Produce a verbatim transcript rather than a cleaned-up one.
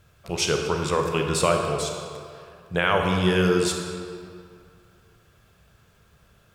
discipleship for his earthly disciples. Now he is